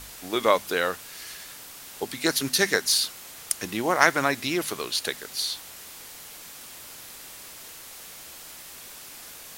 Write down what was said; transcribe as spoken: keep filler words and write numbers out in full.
live out there, hope you get some tickets. And you know what? I have an idea for those tickets.